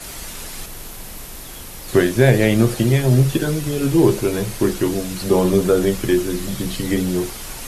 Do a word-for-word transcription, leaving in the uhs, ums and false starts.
Pois é, e aí no fim é um tirando dinheiro do outro, né? Porque os donos das empresas de tigrinho